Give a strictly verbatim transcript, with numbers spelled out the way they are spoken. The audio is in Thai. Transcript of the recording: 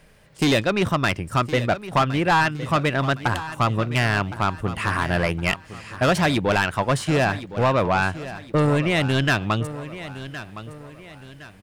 สีเหลืองก็มีความหมายถึงความเป็นแบบความนิรันดร์ความเป็นอมตะความงดงามความทนทานอะไรเงี้ยแล้วก็ชาวอียิปต์โบราณเขาก็เชื่อว่าแบบว่าเออเนี่ยเนื้อหนังมัง